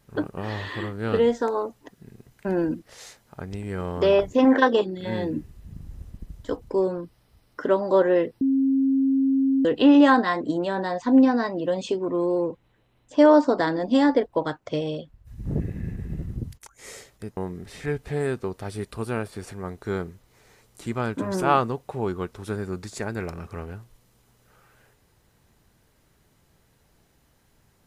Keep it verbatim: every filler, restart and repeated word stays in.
아, 아, 그러면, 그래서, 음, 내 아니면, 음, 생각에는 조금 그런 거를 일 년 안, 이 년 안, 삼 년 안 이런 식으로 세워서 나는 해야 될 것 같아. 좀 실패해도 다시 도전할 수 있을 만큼 기반을 좀 음, 쌓아놓고 이걸 도전해도 늦지 않으려나, 그러면?